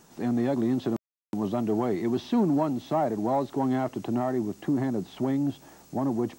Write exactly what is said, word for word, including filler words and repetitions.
and the ugly incident was underway. It was soon one-sided. Wallace going after Tenardi with two-handed swings, one of which